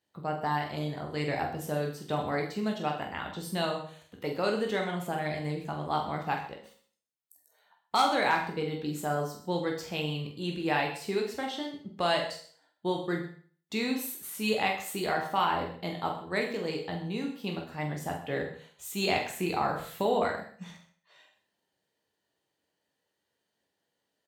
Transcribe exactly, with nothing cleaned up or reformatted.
about that in a later episode, so don't worry too much about that now. Just know that they go to the germinal center and they become a lot more effective. Other activated B cells will retain E B I two expression, but will reduce C X C R five and upregulate a new chemokine receptor, C X C R four.